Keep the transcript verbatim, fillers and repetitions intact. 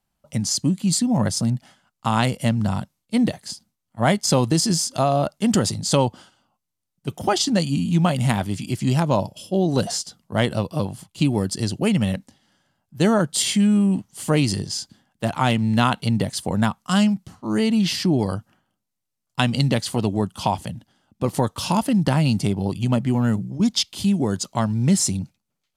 in spooky sumo wrestling, I am not indexed. All right. So this is uh, interesting. So the question that you, you might have if you, if you have a whole list, right, of, of keywords is, wait a minute, there are two phrases that I am not indexed for. Now, I'm pretty sure I'm indexed for the word coffin, but for coffin dining table, you might be wondering which keywords are missing